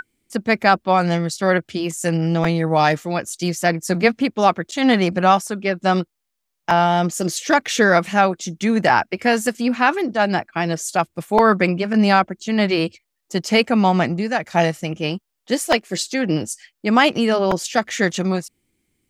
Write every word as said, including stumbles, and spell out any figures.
to pick up on the restorative piece and knowing your why from what Steve said. So give people opportunity, but also give them um, some structure of how to do that. Because if you haven't done that kind of stuff before, been given the opportunity to take a moment and do that kind of thinking, just like for students, you might need a little structure to move